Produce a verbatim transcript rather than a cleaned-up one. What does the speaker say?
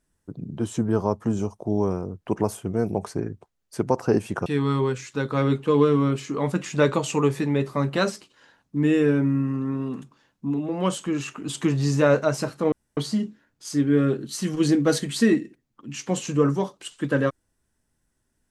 de subir à plusieurs coups euh, toute la semaine, donc c'est c'est pas très efficace. Ok, ouais, ouais, je suis d'accord avec toi. Ouais, ouais, je suis- En fait, je suis d'accord sur le fait de mettre un casque, mais euh, mo- moi, ce que je, ce que je disais à, à certains aussi, c'est euh, si vous aimez, parce que tu sais, je pense que tu dois le voir, puisque tu as l'air